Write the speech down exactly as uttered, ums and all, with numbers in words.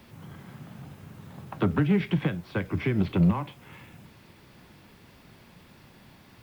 The British Defence Secretary, Mister Nott,